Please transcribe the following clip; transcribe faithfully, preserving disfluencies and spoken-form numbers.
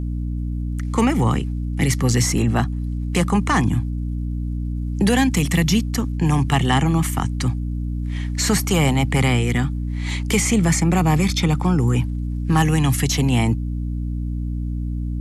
«Come vuoi», rispose Silva. «Ti accompagno». Durante il tragitto non parlarono affatto. Sostiene Pereira che Silva sembrava avercela con lui, ma lui non fece niente.